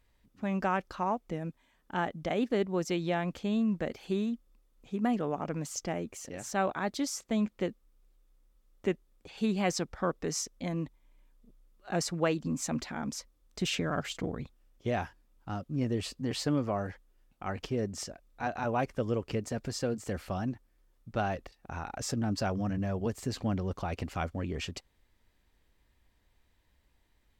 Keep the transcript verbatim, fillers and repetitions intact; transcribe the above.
when God called them. Uh, David was a young king, but he he made a lot of mistakes. Yeah. So I just think that that he has a purpose in us waiting sometimes to share our story. Yeah. Uh, yeah, there's there's some of our, our kids, I, I like the little kids episodes. They're fun, but uh, sometimes I want to know, what's this going to look like in five more years?